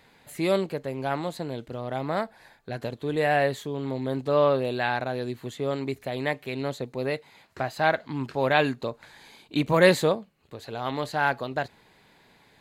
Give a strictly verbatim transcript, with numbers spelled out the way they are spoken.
que tengamos en el programa. La tertulia es un momento de la radiodifusión vizcaína que no se puede pasar por alto. Y por eso, pues se la vamos a contar.